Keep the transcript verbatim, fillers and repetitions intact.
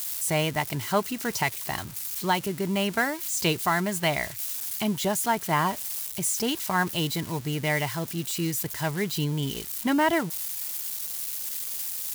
say that can help you protect them. Like a good neighbor, State Farm is there. And just like that, a State Farm agent will be there to help you choose the coverage you need, no matter